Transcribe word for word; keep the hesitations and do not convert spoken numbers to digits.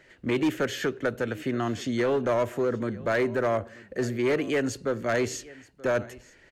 met die versoek dat hulle finansiëel daarvoor moet bydra, is weer eens bewys dat